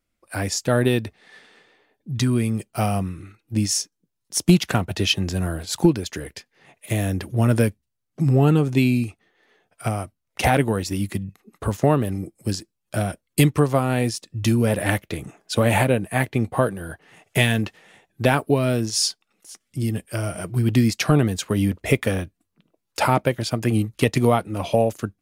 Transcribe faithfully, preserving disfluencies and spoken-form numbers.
I started doing um, these speech competitions in our school district. And one of the one of the uh, categories that you could perform in was uh, improvised duet acting. So I had an acting partner, and that was, you know, uh, we would do these tournaments where you would pick a topic or something. You'd get to go out in the hall for